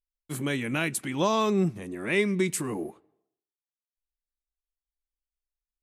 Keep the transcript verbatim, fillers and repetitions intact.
May your nights be long and your aim be true.